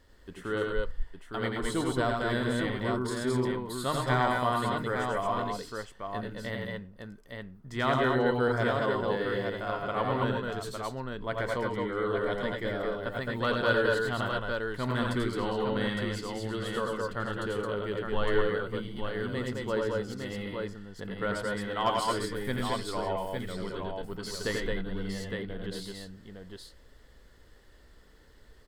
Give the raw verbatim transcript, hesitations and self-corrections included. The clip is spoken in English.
The trip, the trip. I mean, we're still without them, and we're still somehow finding a fresh body. And and and and, and DeAndre Walker had a hell of a day, but I wanted just, but I wanted, like I told you earlier, I think uh, I think Ledbetter is kind of coming into his own, and he's really starting to turn into a good player. He made some plays in this game that impressed me, and obviously finishes it off, you know, with a statement in the end, you know, just you know, just.